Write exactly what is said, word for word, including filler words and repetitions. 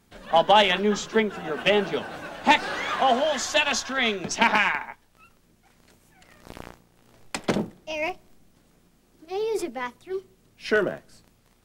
I'll buy you a new string for your banjo. Heck, a whole set of strings. Ha ha. Eric, may I use your bathroom? Sure, Max.